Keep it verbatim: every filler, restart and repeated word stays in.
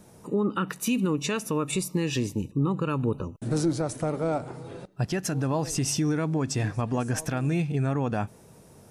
Он активно участвовал в общественной жизни, много работал. Отец отдавал все силы работе во благо страны и народа.